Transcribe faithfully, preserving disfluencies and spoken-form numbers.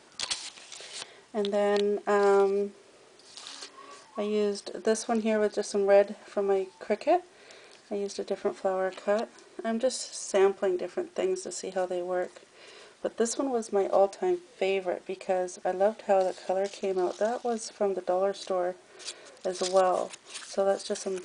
And then um, I used this one here with just some red from my Cricut. I used a different flower cut. I'm just sampling different things to see how they work. But this one was my all-time favorite because I loved how the color came out. That was from the dollar store as well. So that's just some